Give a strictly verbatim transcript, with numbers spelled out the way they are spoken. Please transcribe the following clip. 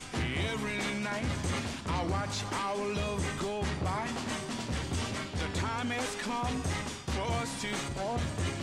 Every night I watch our love go by. The time has come for us to part.